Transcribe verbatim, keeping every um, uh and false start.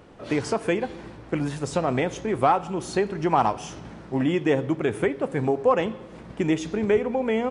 Terça-feira, pelos estacionamentos privados no centro de Manaus. O líder do prefeito afirmou, porém, que neste primeiro momento